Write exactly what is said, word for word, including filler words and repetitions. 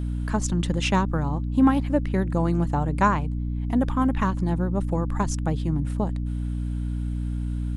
Accustomed to the chaparral, he might have appeared going without a guide, and upon a path never before pressed by human foot.